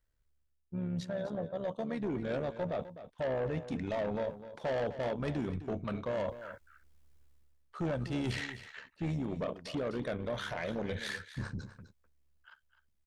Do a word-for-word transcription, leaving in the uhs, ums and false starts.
อืมใช่แล้วเราก็เราก็ไม่ดื่มแล้วเราก็แบบพอได้กลิ่นเราก็พอพอไม่ดื่มปุ๊บมันก็เพื่อนที่ที่อยู่แบบเที่ยวด้วยกันก็หายหมดเลย